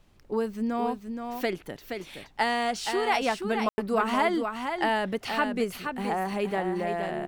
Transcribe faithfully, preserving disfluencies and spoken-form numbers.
with no, with no filter. filter. آه شو رأيك شو بالموضوع؟ هل, هل آه بتحبذ آه هيدا